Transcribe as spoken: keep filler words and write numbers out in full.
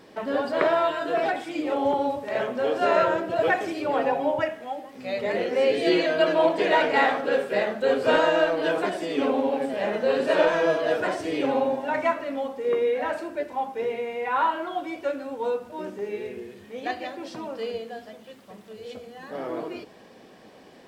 Faire deux heures de factillon, faire deux heures de factillon. Alors on répond. Quel plaisir de monter la garde, faire deux heures de factillon, faire deux heures de factillon. La garde est montée, la soupe est trempée, allons vite nous reposer. Mais il y a quelque chose. La garde est montée, la soupe est trempée, allons vite.